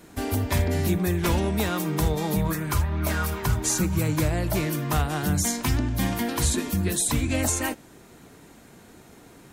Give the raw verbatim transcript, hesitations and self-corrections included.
Dímelo, mi amor, sé que hay alguien más, sé que sigues aquí.